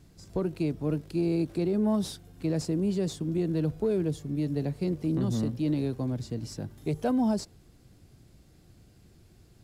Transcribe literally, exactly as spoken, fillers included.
¿Por qué? Porque queremos que la semilla es un bien de los pueblos, es un bien de la gente y no uh-huh. se tiene que comercializar. Estamos haciendo